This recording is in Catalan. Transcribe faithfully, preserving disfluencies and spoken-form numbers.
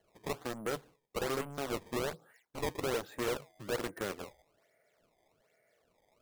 profunda per a la innovació i la creació de riquesa.